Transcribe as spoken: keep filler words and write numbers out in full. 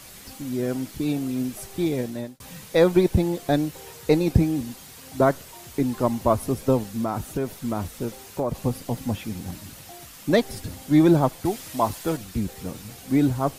C M, K means K N N, everything and anything that encompasses the massive, massive corpus of machine learning. Next, we will have to master deep learning. We'll have